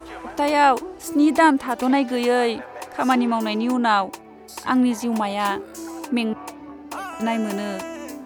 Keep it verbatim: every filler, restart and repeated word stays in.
सप्तायाव स्नि दान थाद'नाय गैयै खामानि मावनायनि उनाव आंनि जिउमाया मेंनाय मोनो।